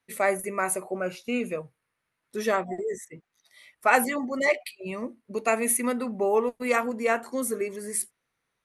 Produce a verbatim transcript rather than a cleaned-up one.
faz de massa comestível. Tu já visse? Fazia um bonequinho, botava em cima do bolo e arrodeado com os livros